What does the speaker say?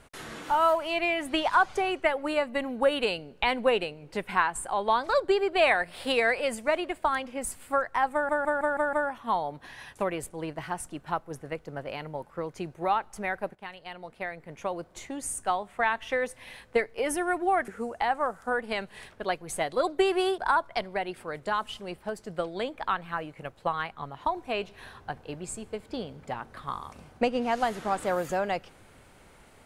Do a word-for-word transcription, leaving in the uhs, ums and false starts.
Oh, it is the update that we have been waiting and waiting to pass along. Little baby bear here is ready to find his forever home. Authorities believe the husky pup was the victim of animal cruelty, brought to Maricopa County Animal Care and Control with two skull fractures. There is a reward for whoever hurt him. But like we said, little baby up and ready for adoption. We've posted the link on how you can apply on the homepage of A B C fifteen dot com. Making headlines across Arizona.